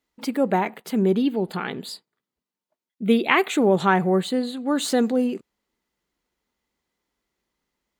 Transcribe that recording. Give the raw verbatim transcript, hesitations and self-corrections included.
to go back to medieval times. The actual high horses were simply